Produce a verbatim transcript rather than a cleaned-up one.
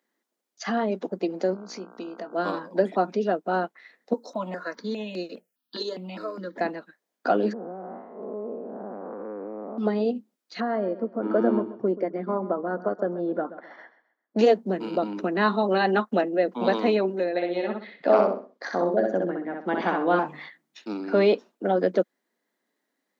ใช่ ปกติมันจะต้อง สี่ ปี แต่ว่าอ๋อ โอด้วยความทเค ี่ๆ แบบว่าทุกคนน่ะค่ะ ที่ เรียนในห้องเดียวกันน่ะค่ะ ก็รู้ สึก ไหม ใช่ ทุกคอนก็จะมาืม คุยกันในห้อง แบบว่าก็จะมีแบบ เรียกเหมืออนแบบืม หัวหน้าห้องแล้วกันเนาะ เหมือนแบบอืมัธม ยม หรืออะไรอย่างงี้เนาะ ก็เขาก็จะเหมือนแบบมาถามว่า อื"เฮ้ย ม เราจะจบ"